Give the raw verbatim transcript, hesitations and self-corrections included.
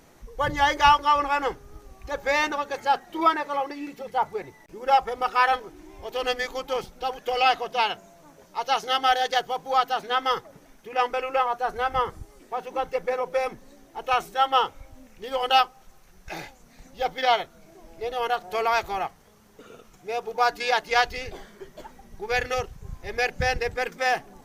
Panyai kawan-kawan kanam. Kepen ko kesatuan kalau ni ini sapu ini. Sudah pemekaran otonomi khusus tabu tolak kota. Atas nama Rakyat Papua, atas nama tulang belulang, atas nama pasukan T P L P M, atas nama ni orang ya pilar. Ini orang tolak orang. Me bupati hati-hati, gubernur, M R P, D P R P,